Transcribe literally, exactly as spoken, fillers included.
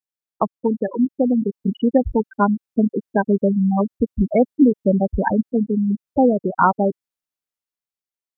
Aufgrund der Umstellung des Computerprogramms konnte ich darüber hinaus bis zum elften Dezember für Einzeltermin steuerbearbeiten.